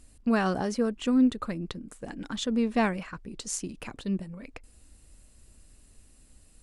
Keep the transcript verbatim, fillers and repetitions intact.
Well, as your joint acquaintance, then, I shall be very happy to see Captain Benwick.